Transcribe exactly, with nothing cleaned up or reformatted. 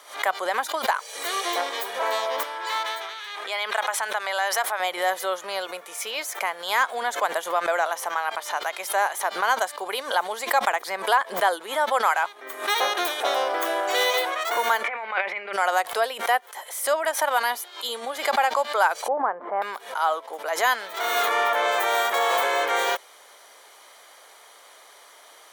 que podem escoltar. I anem repassant també les efemèrides dos mil vint-i-sis, que n'hi ha unes quantes, ho vam veure la setmana passada. Aquesta setmana descobrim la música, per exemple, d'Elvira Bonhora. Comencem un magazín d'una hora d'actualitat sobre sardanes i música per a coble. Comencem el Coblejant.